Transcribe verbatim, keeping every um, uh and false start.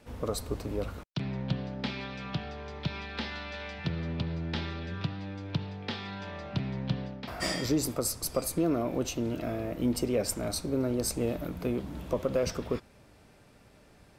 растут вверх. Жизнь спортсмена очень интересная, особенно если ты попадаешь в какой-то